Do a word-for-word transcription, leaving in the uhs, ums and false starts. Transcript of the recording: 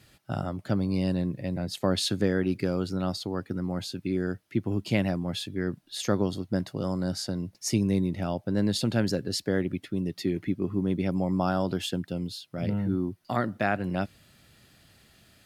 um, coming in, and, and as far as severity goes, and then also working the more severe people who can have more severe struggles with mental illness and seeing they need help. And then there's sometimes that disparity between the two, people who maybe have more milder symptoms, right? Mm. Who aren't bad enough